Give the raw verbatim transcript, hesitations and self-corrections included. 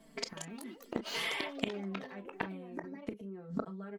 time. And I, I'm thinking of a lot of